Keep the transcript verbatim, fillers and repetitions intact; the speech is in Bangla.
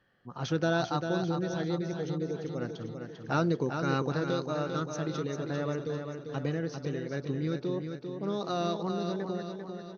আসলে তারা কোন ধরনের শাড়ি বেশি পছন্দ করছে পরার জন্য। কারণ দেখো কোথায় তো তাঁত শাড়ি চলে, কোথায় আবার তো বেনারসি চলে। এবার তুমিও তো কোনো অন্য ধরনের